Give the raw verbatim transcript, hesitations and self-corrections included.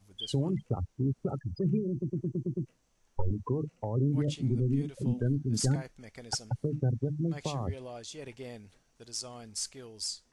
with this one. Watching the beautiful escape mechanism makes you realise yet again the design skills